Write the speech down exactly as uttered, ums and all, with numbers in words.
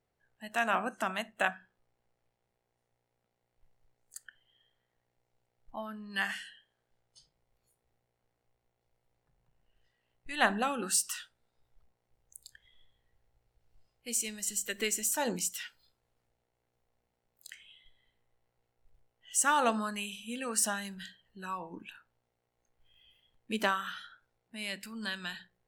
me täna võtame ette, on Ülemlaulust, esimesest ja teisest salmist. Saalomoni ilusaim laul, mida meie tunneme